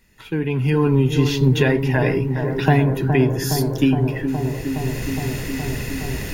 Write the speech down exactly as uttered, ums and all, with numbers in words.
including Hill musician J K, claimed to be the Stig.